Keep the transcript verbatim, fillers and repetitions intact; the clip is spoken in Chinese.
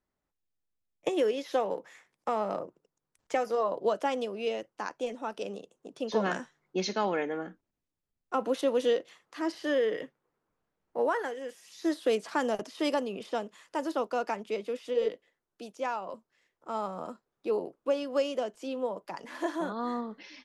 诶，有一首，呃，叫做《我在纽约打电话给你》，你听是吗？过吗？也是告五人的吗？哦，不是不是，她是我忘了是是谁唱的，是一个女生，但这首歌感觉就是比较呃有微微的寂寞感。哦，